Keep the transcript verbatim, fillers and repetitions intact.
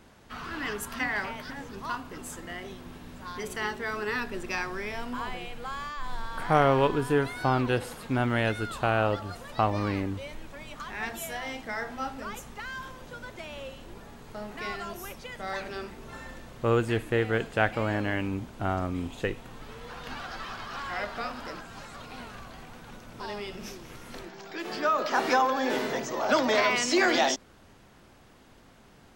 My name is Carol. We're having pumpkins today. Just had to throw one out because it got real muddy. Carl, what was your fondest memory as a child with Halloween? I'd say carving pumpkins. Pumpkins, carving them. What was your favorite jack-o'-lantern um, shape? Carved pumpkin. What do you mean? Good joke. Happy Halloween. Thanks a lot. No, man, I'm serious.